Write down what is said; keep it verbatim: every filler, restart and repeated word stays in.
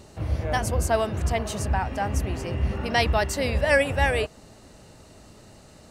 That's what's so unpretentious about dance music. Be made by two very, very